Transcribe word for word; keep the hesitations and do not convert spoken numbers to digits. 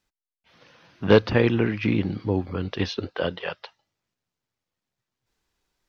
The Taylor Jean movement isn't dead yet.